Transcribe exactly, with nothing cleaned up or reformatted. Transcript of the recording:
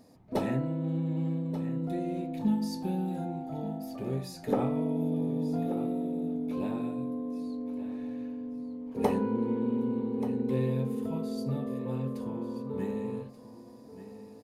Wenn die Knospenbruch durchs Grau platzt, wenn der Frost noch mal droht.